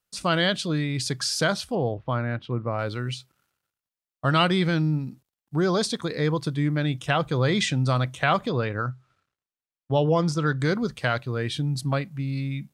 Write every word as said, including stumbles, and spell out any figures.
financially successful financial advisors are not even realistically able to do many calculations on a calculator, while ones that are good with calculations might be